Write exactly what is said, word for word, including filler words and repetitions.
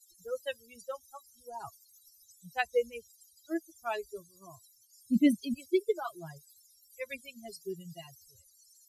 Those type of reviews don't help you out. In fact, they may hurt the product overall. Because if you think about life, everything has good and bad to it.